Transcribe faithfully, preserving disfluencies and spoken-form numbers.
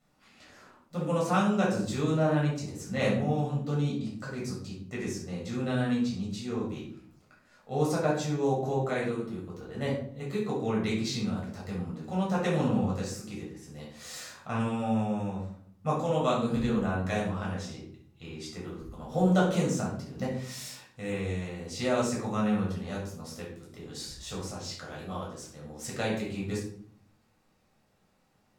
このさんがつじゅうしちにちですね、もう本当にいっかげつ切ってですね、じゅうしちにち日曜日、大阪中央公会堂ということでね、え結構これ歴史のある建物で、この建物も私好きでですね、あのーまあ、この番組でも何回も話してるこの本田健さんっていうね、えー、幸せ小金持ちのやつのステップっていう小冊子から今はですね、もう世界的ベスト